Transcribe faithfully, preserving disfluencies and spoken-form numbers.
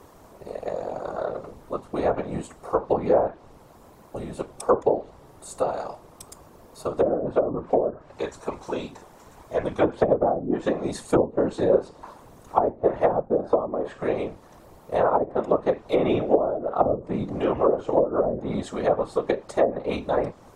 And let's, we haven't used purple yet. We'll use a purple style. So there is our report. It's complete. And the good thing about using these filters is I can have this on my screen and I can look at any one of the numerous order I Ds we have. Let's look at ten eight nine